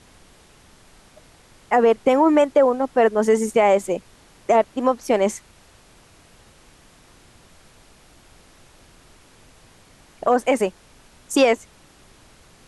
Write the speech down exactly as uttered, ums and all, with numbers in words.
A ver, tengo en mente uno, pero no sé si sea ese. A ver, dime opciones. O ese. Sí es.